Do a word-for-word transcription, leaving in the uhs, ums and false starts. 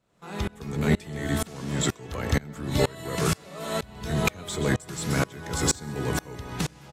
from the nineteen eighty-four musical by Andrew Lloyd Webber, encapsulates this magic as a symbol of hope.